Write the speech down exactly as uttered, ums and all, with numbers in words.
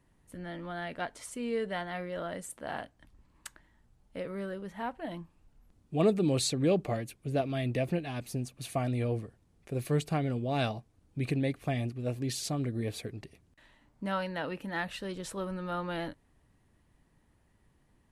And then when I got to see you, then I realized that it really was happening. One of the most surreal parts was that my indefinite absence was finally over. For the first time in a while, we could make plans with at least some degree of certainty. Knowing that we can actually just live in the moment.